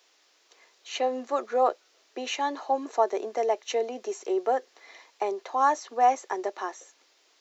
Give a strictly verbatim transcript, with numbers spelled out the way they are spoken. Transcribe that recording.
Shenvood Road Bishan Home For The Intellectually Disabled and Tuas West Underpass